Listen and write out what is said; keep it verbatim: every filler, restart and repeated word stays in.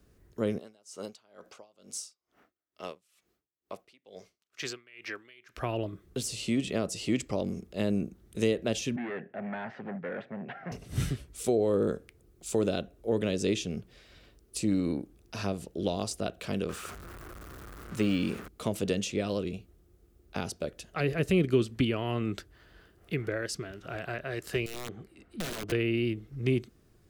right? And that's the entire province of of people. Which is a major, major problem. It's a huge, yeah, it's a huge problem, and they, that should be a, a massive embarrassment for for that organization to have lost that kind of the confidentiality aspect. I, I think it goes beyond embarrassment. I, I, I think you know, they need